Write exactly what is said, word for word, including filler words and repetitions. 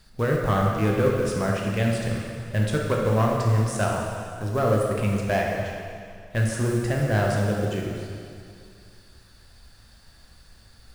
Whereupon Theodocus marched against him, and took what belonged to himself, as well as the king's baggage, and slew ten thousand of the Jews.